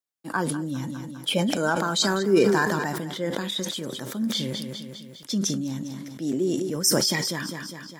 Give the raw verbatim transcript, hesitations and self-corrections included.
二零年全额报销率达到百分之八十九的峰值，近几年比例有所下降。